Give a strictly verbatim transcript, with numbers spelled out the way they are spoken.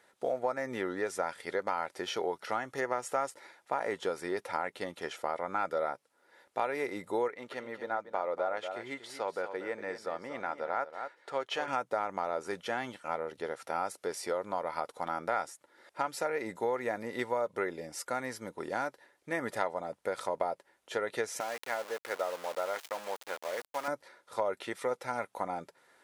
به عنوان نیروی ذخیره به ارتش اوکراین پیوسته است و اجازه ترک این کشور را ندارد. برای ایگور این که می‌بیند برادرش که هیچ سابقه نظامی ندارد تا چه حد در معرض جنگ قرار گرفته است بسیار ناراحت کننده است. همسر ایگور یعنی ایوا بریلینسکا نیز میگوید نمیتواند بخوابد چرا که سعی کرده پدر و مادرش را متقاعد کند خارکیف را ترک کنند.